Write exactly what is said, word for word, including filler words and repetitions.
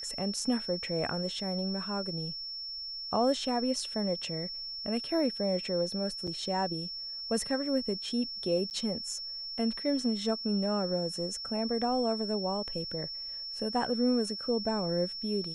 and snuffer tray on the shining mahogany. All the shabbiest furniture, and the Carey furniture was mostly shabby, was covered with a cheap gay chintz, and crimson Jacqueminot roses clambered all over the wallpaper, so that the room was a cool bower of beauty.